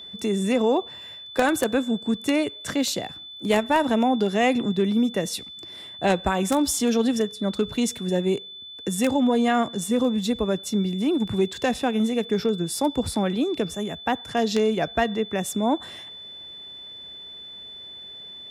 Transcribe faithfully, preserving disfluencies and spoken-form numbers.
coûter zéro, comme ça peut vous coûter très cher. Il n'y a pas vraiment de règles ou de limitations. Euh, par exemple, si aujourd'hui vous êtes une entreprise que vous avez zéro moyen, zéro budget pour votre team building, vous pouvez tout à fait organiser quelque chose de cent pour cent en ligne, comme ça il n'y a pas de trajet, il n'y a pas de déplacement.